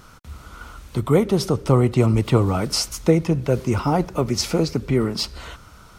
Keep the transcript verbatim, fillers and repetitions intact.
The greatest authority on meteorites stated that the height of its first appearance